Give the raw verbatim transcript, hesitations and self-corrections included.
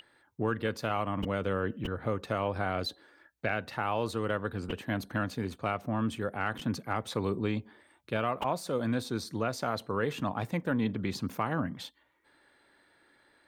word gets out on whether your hotel has bad towels or whatever because of the transparency of these platforms, your actions absolutely get out. Also, and this is less aspirational, I think there need to be some firings.